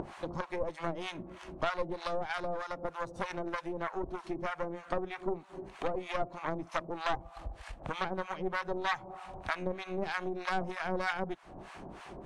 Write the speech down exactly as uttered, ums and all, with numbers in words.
الخلق أجمعين. قال جل وعلا: ولقد وصينا الذين أوتوا الكتاب من قبلكم وإياكم أن اتقوا الله. ثم اعلموا عباد الله أن من نعم الله على عبد